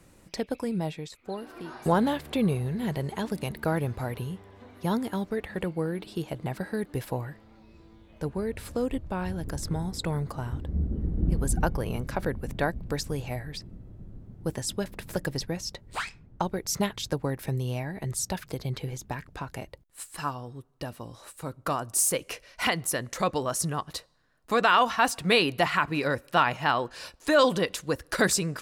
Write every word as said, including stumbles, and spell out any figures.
typically measures four feet. One afternoon at an elegant garden party, young Albert heard a word he had never heard before. The word floated by like a small storm cloud. It was ugly and covered with dark, bristly hairs. With a swift flick of his wrist, Albert snatched the word from the air and stuffed it into his back pocket. Foul devil, for God's sake, hence and trouble us not. For thou hast made the happy earth thy hell, filled it with cursing